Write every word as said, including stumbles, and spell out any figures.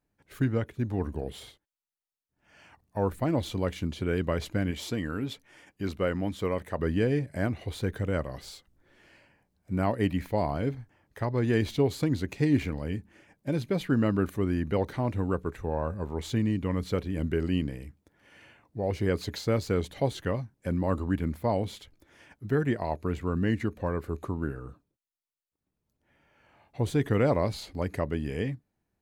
Frebeck de Burgos. Our final selection today by Spanish singers is by Montserrat Caballé and José Carreras. Now eighty-five, Caballé still sings occasionally and is best remembered for the bel canto repertoire of Rossini, Donizetti, and Bellini. While she had success as Tosca and Marguerite in Faust, Verdi operas were a major part of her career. José Carreras, like Caballé,